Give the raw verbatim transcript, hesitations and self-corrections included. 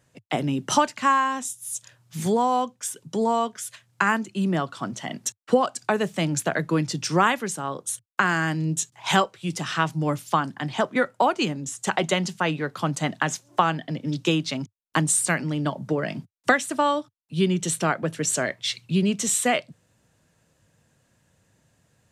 any podcasts, vlogs, blogs, and email content. What are the things that are going to drive results and help you to have more fun and help your audience to identify your content as fun and engaging and certainly not boring? First of all, you need to start with research. You need to set